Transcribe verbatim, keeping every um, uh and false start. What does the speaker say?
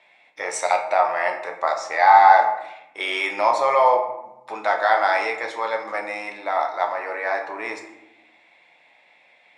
Exactamente, pasear. Y no solo Punta Cana, ahí es que suelen venir la, la mayoría de turistas.